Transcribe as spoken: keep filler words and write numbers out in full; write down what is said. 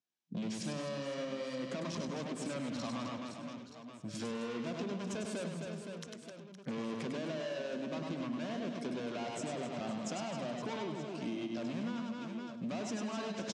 לפני כמה שבועות לפני המלחמה, והגעתי לבית ספר כדי, דיברתי עם המנהלת כדי להציע לה את ההמצאה והכל, כי היא התעניינה, ואז היא אמרה לי,